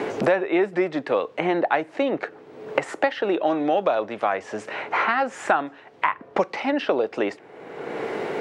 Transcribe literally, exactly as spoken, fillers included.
that is digital, and I think, especially on mobile devices, has some potential at least